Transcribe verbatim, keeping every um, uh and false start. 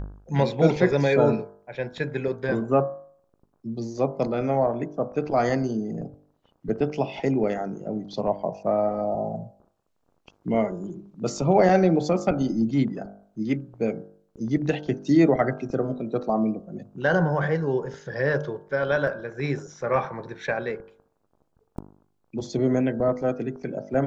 مظبوطة زي بيرفكت. ما ف يقولوا عشان تشد اللي قدامك. بالظبط. بالظبط، الله ينور عليك. فبتطلع يعني بتطلع حلوة يعني قوي بصراحة. ف ما بس هو يعني مسلسل ي- يجيب يعني يجيب يجيب ضحك كتير وحاجات كتيرة ممكن تطلع منه كمان. لا لا، ما هو حلو، افيهات وبتاع، لا لا لذيذ الصراحة، ما اكذبش عليك. بص، بما انك بقى طلعت ليك في الافلام